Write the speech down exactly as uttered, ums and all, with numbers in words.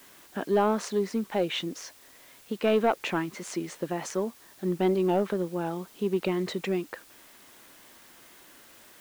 At last, losing patience, he gave up trying to seize the vessel, and bending over the well, he began to drink.